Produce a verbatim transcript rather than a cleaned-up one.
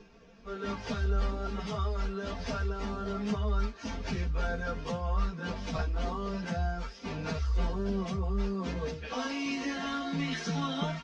فلان حال فلان مال که بر باد فنا رفت نخور.